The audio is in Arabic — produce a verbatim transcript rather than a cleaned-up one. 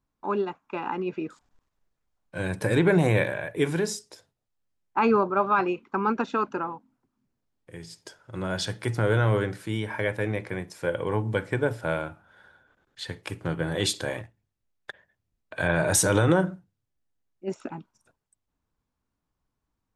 اقول لك انهي فيهم. آه، تقريبا هي ايفرست. ايوه برافو عليك، طب ما انت شاطر اهو. قشطة. انا شكيت ما بينها وما بين في حاجة تانية كانت في اوروبا كده، فشكيت ما بينها. قشطة يعني. آه، اسأل انا. اسال.